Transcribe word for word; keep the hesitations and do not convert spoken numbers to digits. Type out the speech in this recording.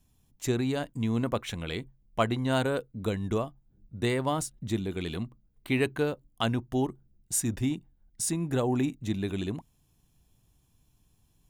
ചെറിയ ന്യൂനപക്ഷങ്ങളെ പടിഞ്ഞാറ് ഖണ്ട്വ, ദേവാസ് ജില്ലകളിലും കിഴക്ക് അനുപ്പുർ, സിധി, സിങ്ഗ്രൗളി ജില്ലകളിലും